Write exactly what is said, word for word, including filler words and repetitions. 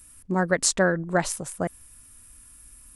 Margaret stirred restlessly.